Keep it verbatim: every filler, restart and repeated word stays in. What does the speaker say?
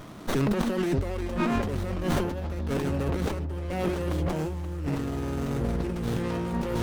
Siento solitario, besando su boca, queriendo besar tus labios.